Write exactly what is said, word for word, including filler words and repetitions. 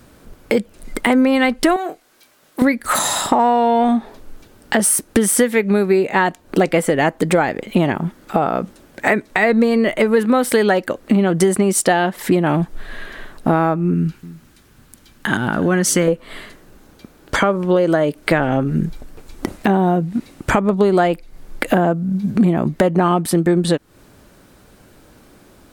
it, I mean, I don't recall a specific movie at, like I said, at the drive-in, you know. Uh, I, I mean, it was mostly like, you know, Disney stuff, you know. Um, uh, I want to say probably like, um, uh, probably like, uh, you know, Bed Knobs and Brooms.